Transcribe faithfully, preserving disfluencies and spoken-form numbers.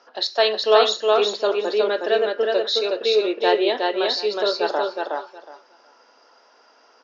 Està inclòs dins del perímetre de protecció prioritària massís del Garraf.